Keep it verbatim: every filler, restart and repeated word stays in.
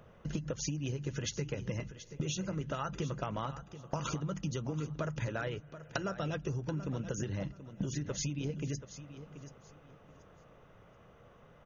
की तफसीर यह है कि फरिश्ते कहते हैं बेशक हम इताअत के मकामात और खिदमत की जगहों में पर फैलाए अल्लाह ताला के हुक्म के मुंतजिर हैं। दूसरी तफसीर यह है कि जिस